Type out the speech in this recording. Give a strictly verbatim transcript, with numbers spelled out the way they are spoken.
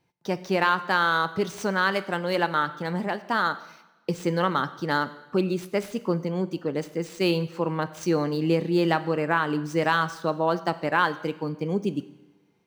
chiacchierata personale tra noi e la macchina, ma in realtà, essendo una macchina, quegli stessi contenuti, quelle stesse informazioni le rielaborerà, le userà a sua volta per altri contenuti di